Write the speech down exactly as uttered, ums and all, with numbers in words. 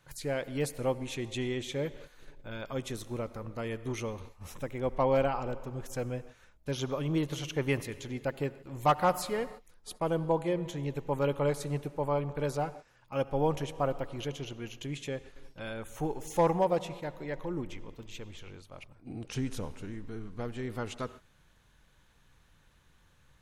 Akcja jest, robi się, dzieje się. Ojciec Góra tam daje dużo takiego powera, ale to my chcemy też, żeby oni mieli troszeczkę więcej, czyli takie wakacje z Panem Bogiem, czyli nietypowe rekolekcje, nietypowa impreza, ale połączyć parę takich rzeczy, żeby rzeczywiście formować ich jako, jako ludzi, bo to dzisiaj myślę, że jest ważne. Czyli co? Czyli bardziej warsztat